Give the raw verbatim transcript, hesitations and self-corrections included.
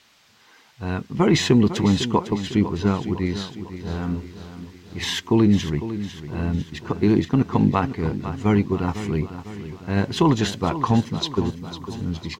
Uh, very similar to when Scott Hillstreet was out with his um, his skull injury. Um, he's, he's going to come back a, a very good athlete. Uh, it's all just about confidence building.